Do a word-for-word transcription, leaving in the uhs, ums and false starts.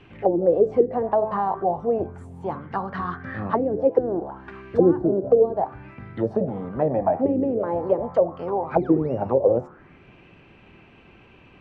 我每一次看到它，我会想到它。嗯、还有这个挖耳朵的，也是你妹妹买的。妹妹买两种给我。她给你很多儿子。